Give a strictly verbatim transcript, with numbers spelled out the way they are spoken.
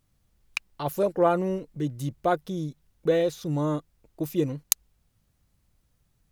Afuɛ nkɔlaa nu bedi paki gbɛɛ suma ku fie nu.